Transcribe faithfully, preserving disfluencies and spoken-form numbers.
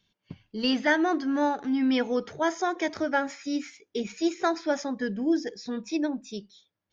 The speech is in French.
Les amendements numéros trois cent quatre-vingt-six et six cent soixante-douze sont identiques.